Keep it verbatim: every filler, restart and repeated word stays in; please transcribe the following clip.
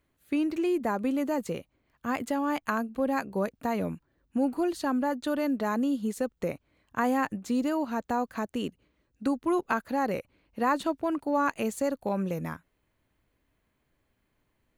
ᱯᱷᱤᱱᱰᱚᱞᱤᱭ ᱫᱟᱹᱵᱤ ᱞᱮᱫᱟ ᱡᱮ ᱟᱡ ᱡᱟᱣᱟᱭ ᱟᱠᱵᱚᱨᱟᱜ ᱜᱚᱡ ᱛᱟᱭᱚᱢ ᱢᱩᱜᱷᱚᱞ ᱥᱟᱢᱨᱟᱡᱽᱡᱚ ᱨᱮᱱ ᱨᱟᱹᱱᱤ ᱦᱤᱥᱟᱹᱵᱛᱮ ᱟᱭᱟᱜ ᱡᱤᱨᱟᱹᱣ ᱦᱟᱛᱟᱣ ᱠᱷᱟᱹᱛᱤᱨ ᱫᱩᱯᱲᱩᱵ ᱟᱠᱷᱲᱟ ᱨᱮ ᱨᱟᱡᱽᱦᱚᱯᱚᱱ ᱠᱚᱣᱟᱜ ᱮᱥᱮᱨ ᱠᱚᱢ ᱞᱮᱱᱟ ᱾